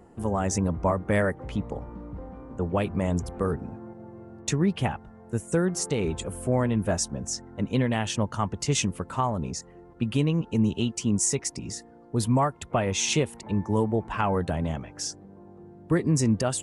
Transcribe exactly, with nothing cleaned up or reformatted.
symbolizing a barbaric people, the white man's burden. To recap, the third stage of foreign investments and international competition for colonies, beginning in the eighteen sixties, was marked by a shift in global power dynamics. Britain's industrial